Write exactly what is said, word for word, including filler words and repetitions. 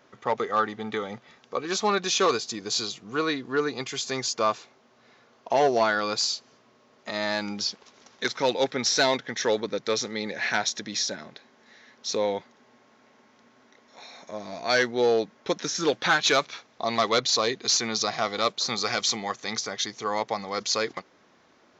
I've probably already been doing. But I just wanted to show this to you. This is really, really interesting stuff. All wireless. And it's called Open Sound Control, but that doesn't mean it has to be sound. So uh, I will put this little patch up on my website as soon as I have it up, as soon as I have some more things to actually throw up on the website.